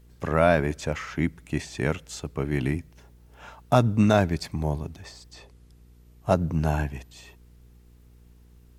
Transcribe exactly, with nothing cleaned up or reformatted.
Править ошибки сердце повелит. Одна ведь молодость, одна ведь.